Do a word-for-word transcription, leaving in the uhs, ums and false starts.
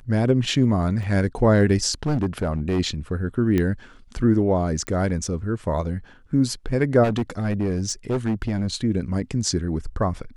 Madame Schumann had acquired a splendid foundation for her career through the wise guidance of her father, whose pedagogic ideas every piano student might consider with profit.